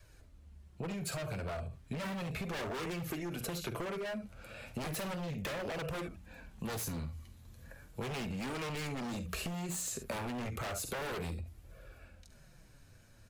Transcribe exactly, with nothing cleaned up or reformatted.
What are you talking about? You know how many people are waiting for you to touch the court again? You're telling me you don't want to play? Listen, we need unity, we need peace, and we need prosperity.